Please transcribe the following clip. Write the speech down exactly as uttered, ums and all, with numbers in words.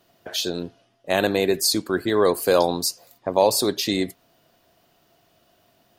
action animated superhero films have also achieved